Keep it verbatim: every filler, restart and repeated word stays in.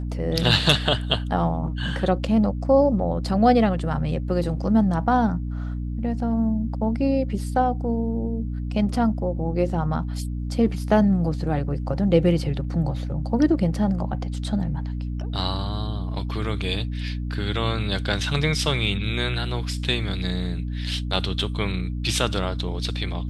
아파트. 어, 그렇게 해놓고 뭐 정원이랑을 좀 아마 예쁘게 좀 꾸몄나 봐. 그래서 거기 비싸고 괜찮고 거기서 아마 제일 비싼 곳으로 알고 있거든. 레벨이 제일 높은 곳으로. 거기도 괜찮은 것 같아. 추천할 만하게. 아, 어, 그러게. 그런 약간 상징성이 있는 한옥 스테이면은 나도 조금 비싸더라도 어차피 막